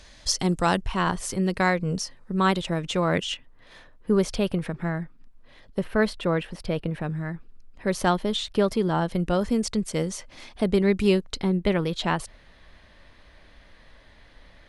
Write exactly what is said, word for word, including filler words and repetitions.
and broad paths in the gardens reminded her of George, who was taken from her. The first George was taken from her. Her selfish, guilty love in both instances had been rebuked and bitterly chastised.